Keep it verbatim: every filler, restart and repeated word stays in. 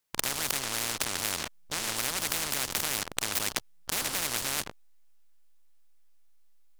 everything ran through him. You know, whenever the game got tight, I was like,